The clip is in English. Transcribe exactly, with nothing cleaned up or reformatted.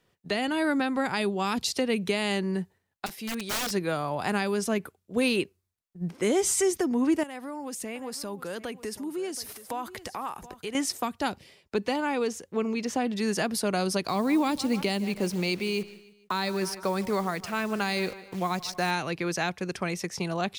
Then I remember I watched it again a few years ago and I was like, wait, this is the movie that everyone was saying was so good. Like, this movie is fucked up. It is fucked up. But then I was, when we decided to do this episode, I was like, I'll rewatch it again because maybe I was going through a hard time when I watched that. Like, it was after the twenty sixteen election.